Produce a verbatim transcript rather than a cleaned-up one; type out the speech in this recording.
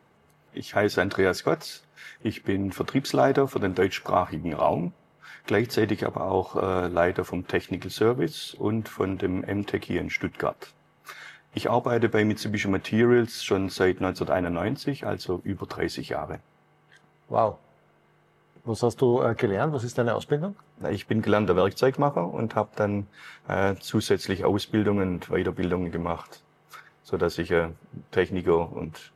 Ich heiße Andreas Kotz, ich bin Vertriebsleiter für den deutschsprachigen Raum, gleichzeitig aber auch äh, Leiter vom Technical Service und von dem M Tech hier in Stuttgart. Ich arbeite bei Mitsubishi Materials schon seit neunzehnhunderteinundneunzig, also über dreißig Jahre. Wow. Was hast du äh, gelernt? Was ist deine Ausbildung? Ich bin gelernter Werkzeugmacher und habe dann äh, zusätzlich Ausbildungen und Weiterbildungen gemacht, sodass ich äh, Techniker und